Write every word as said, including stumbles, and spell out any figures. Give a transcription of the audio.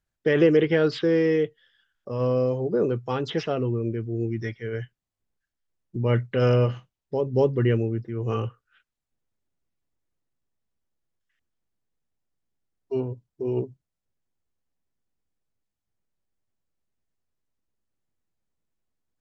पहले मेरे ख्याल से अ, हो गए होंगे, पाँच छह साल हो गए होंगे वो मूवी देखे हुए। बट बहुत बहुत बढ़िया मूवी थी वो, हाँ। हम्म। हम्म।